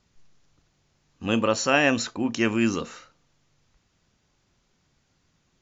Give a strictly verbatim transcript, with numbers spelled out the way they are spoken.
мы бросаем скуке вызов